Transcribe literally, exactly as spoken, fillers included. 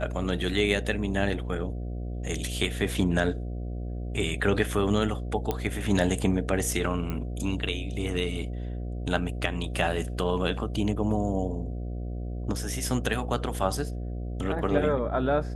Cuando yo llegué a terminar el juego, el jefe final, eh, creo que fue uno de los pocos jefes finales que me parecieron increíbles de la mecánica, de todo. El juego tiene como, no sé si son tres o cuatro fases, no Ah, recuerdo bien. claro, hablas